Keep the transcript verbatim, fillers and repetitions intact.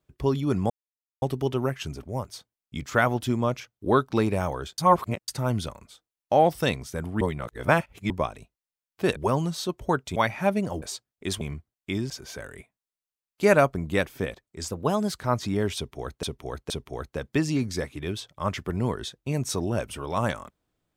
pull you in multiple directions at once. You travel too much, work late hours, time zones. All things that ruin your body. The wellness support team. Why having a wellness is necessary. Get Up and Get Fit is the wellness concierge support, the support, the support that busy executives, entrepreneurs, and celebs rely on.